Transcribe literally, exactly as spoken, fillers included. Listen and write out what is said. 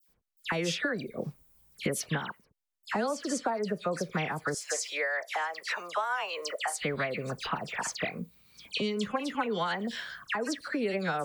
I assure you, it's not. I also decided to focus my efforts this year and combined essay writing with podcasting. In twenty twenty-one, I was creating a